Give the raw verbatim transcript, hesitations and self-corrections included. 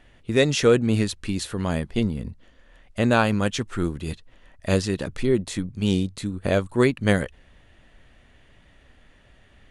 He then showed me his piece for my opinion, and I much approved it, as it appeared to me to have great merit.